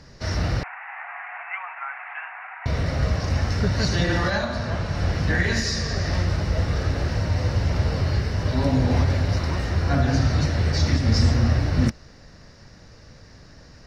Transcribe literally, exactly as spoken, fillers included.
Stand around. There he is. Oh boy. Excuse me, sir.